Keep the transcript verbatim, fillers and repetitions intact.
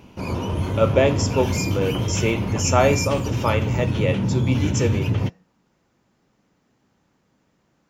A bank spokesman said the size of the fine had yet to be determined.